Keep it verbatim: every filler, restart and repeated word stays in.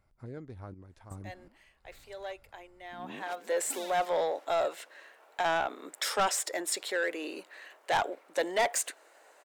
I am behind my time. And I feel like I now have this level of um, trust and security that the next